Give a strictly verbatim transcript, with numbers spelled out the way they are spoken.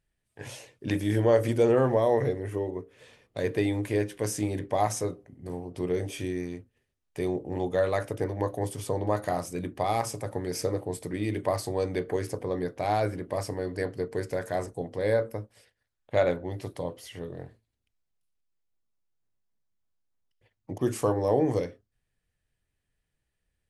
Ele vive uma vida normal, velho, no jogo. Aí tem um que é tipo assim, ele passa no- durante. Tem um um lugar lá que tá tendo uma construção de uma casa. Daí ele passa, tá começando a construir, ele passa um ano depois, tá pela metade, ele passa mais um tempo depois, tá a casa completa. Cara, é muito top esse jogo, velho. Não curte Fórmula um, velho?